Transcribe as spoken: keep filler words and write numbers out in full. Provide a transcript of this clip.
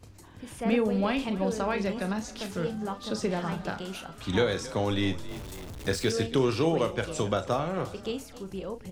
Mais au moins, ils vont savoir exactement ce qu'ils font. Ça, c'est l'avantage. Puis là, est-ce qu'on les... Est-ce que c'est toujours un perturbateur?